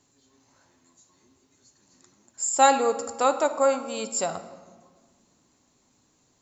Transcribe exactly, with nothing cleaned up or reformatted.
салют кто такой витя